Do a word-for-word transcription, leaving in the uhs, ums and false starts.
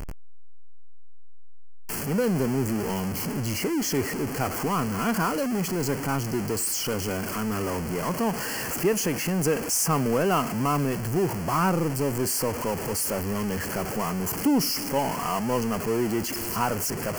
Nie będę mówił o dzisiejszych kapłanach, ale myślę, że każdy dostrzeże analogię. Oto w pierwszej księdze Samuela mamy dwóch bardzo wysoko postawionych kapłanów, tuż po, a można powiedzieć, arcykapłanach.